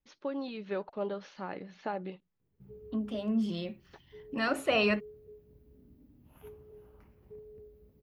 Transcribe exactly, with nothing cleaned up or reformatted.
disponível quando eu saio, sabe? Entendi. Não sei, eu